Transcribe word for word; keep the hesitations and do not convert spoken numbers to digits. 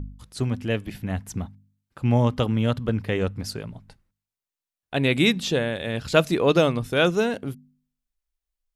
תשומת לב בפני עצמה, כמו תרמיות בנקאיות מסוימות. אני אגיד שחשבתי עוד על הנושא הזה,